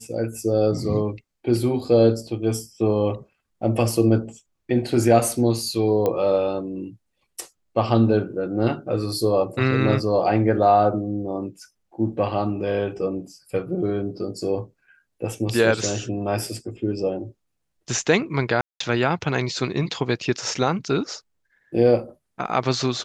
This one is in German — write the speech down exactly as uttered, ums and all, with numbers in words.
als äh, so Besucher, als Tourist so einfach so mit Enthusiasmus so ähm, behandelt wird, ne? Also so einfach immer Mm, so eingeladen und gut behandelt und verwöhnt und so. Das muss ja, wahrscheinlich das, ein nices Gefühl sein. das denkt man gar nicht, weil Japan eigentlich so ein introvertiertes Land ist. Ja, aber so, so